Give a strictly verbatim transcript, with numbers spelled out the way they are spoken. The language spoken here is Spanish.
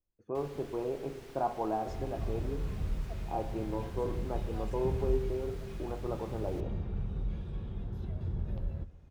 Eso se puede extrapolar de la serie a que no, sol- a que no todo puede ser una sola cosa en la vida.